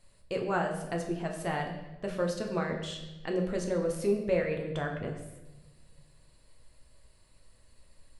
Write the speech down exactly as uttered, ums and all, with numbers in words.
It was, as we have said, the first of March, and the prisoner was soon buried in darkness.